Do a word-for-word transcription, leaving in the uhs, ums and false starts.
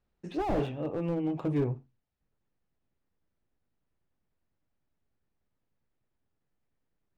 Episódio, eu, eu nu- nunca viu.